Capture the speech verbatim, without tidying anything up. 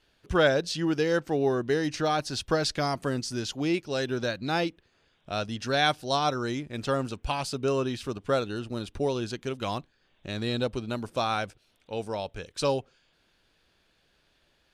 Preds, you were there for Barry Trotz's press conference this week. Later that night, uh, the draft lottery in terms of possibilities for the Predators went as poorly as it could have gone, and they end up with the number five overall pick. So